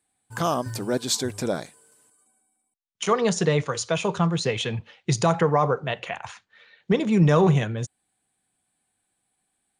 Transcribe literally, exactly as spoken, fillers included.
com to register today. Joining us today for a special conversation is Doctor Robert Metcalfe. Many of you know him as